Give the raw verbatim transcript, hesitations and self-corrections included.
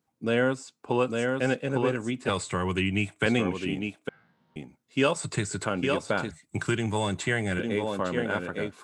layers, pullets, layers, and an innovative retail store with a unique vending machine. Unique vending. He also takes the time to he give back, takes, including volunteering at an egg farm in Africa.